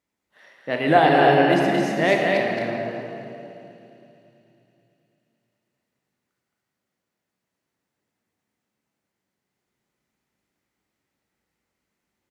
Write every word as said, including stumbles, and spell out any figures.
يعني لا انا انا بالنسبه للسناك